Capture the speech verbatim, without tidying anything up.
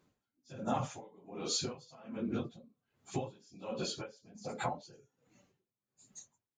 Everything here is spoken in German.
Sein Nachfolger wurde Sir Simon Milton, Vorsitzender des Westminster Council.